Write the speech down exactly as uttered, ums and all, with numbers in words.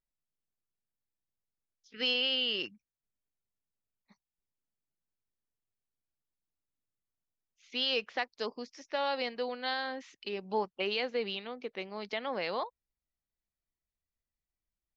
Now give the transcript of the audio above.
Sí, sí, exacto. Justo estaba viendo unas eh, botellas de vino que tengo, ya no bebo.